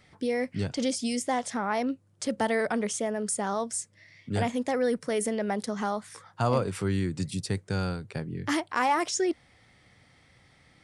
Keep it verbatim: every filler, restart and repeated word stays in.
happier yeah. to just use that time to better understand themselves. Yeah. And I think that really plays into mental health. How about for you? Did you take the gap year? I, I actually